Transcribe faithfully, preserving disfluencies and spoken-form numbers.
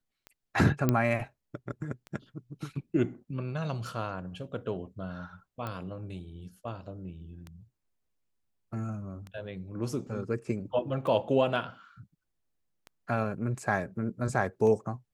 ทำไมอ่ะอึดมันน่ารำคาญมันชอบกระโดดมาฟาดแล้วหนีฟาดแล้วหนีอะไรอย่างเงี้ยเอแต่อเองรู้สึกเออก็จริงมันก่อกวนอ่ะเออมันสายมันมันสายโป๊กเนาะ